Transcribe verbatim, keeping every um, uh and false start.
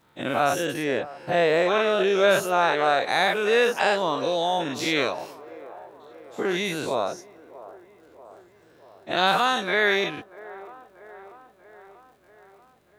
And I said, yeah, hey, hey, what are you going to do the rest of the night? Like, after this, I just want to go home and chill. Where Jesus was. And I find very